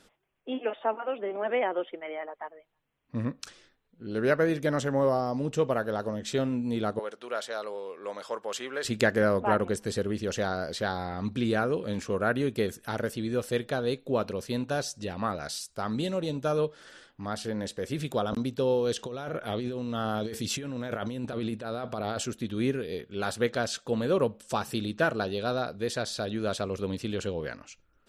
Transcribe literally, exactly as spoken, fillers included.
y los sábados de nueve a dos y media de la tarde. Uh-huh. Le voy a pedir que no se mueva mucho para que la conexión ni la cobertura sea lo, lo mejor posible. Sí que ha quedado claro vale. que este servicio se ha, se ha ampliado en su horario y que ha recibido cerca de cuatrocientas llamadas. También orientado más en específico al ámbito escolar, ha habido una decisión, una herramienta habilitada para sustituir eh, las becas comedor o facilitar la llegada de esas ayudas a los domicilios segovianos.